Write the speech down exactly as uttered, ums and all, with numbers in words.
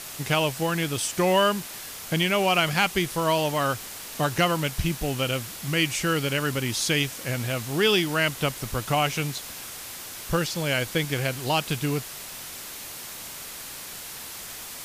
in California, the storm. And you know what? I'm happy for all of our, our government people that have made sure that everybody's safe and have really ramped up the precautions. Personally, I think it had a lot to do with